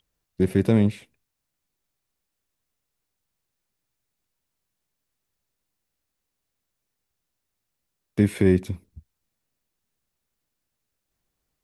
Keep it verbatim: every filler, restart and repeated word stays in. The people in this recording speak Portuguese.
Perfeitamente. Perfeito.